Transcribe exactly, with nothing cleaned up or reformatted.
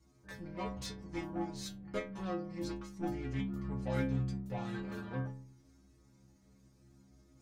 To note, there was background music for the event provided by Earl.